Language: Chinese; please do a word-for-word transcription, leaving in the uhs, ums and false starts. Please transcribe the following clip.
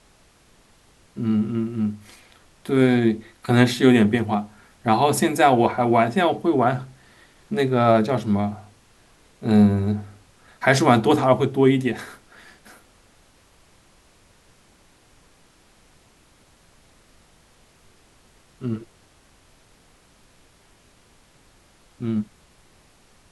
嗯嗯嗯，对，可能是有点变化。然后现在我还玩，现在我会玩那个叫什么？嗯，还是玩 Dota 二会多一点。嗯嗯